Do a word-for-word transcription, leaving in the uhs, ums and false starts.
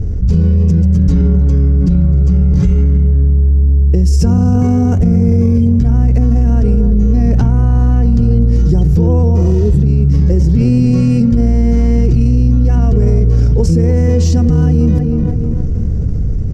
אשא עיניי אל ההרים מאין יבוא עזרי, עזרי מעם יהוה עושה שמיים.